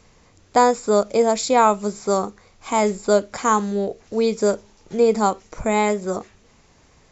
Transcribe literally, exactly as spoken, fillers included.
Thus, it shelves has come with net price.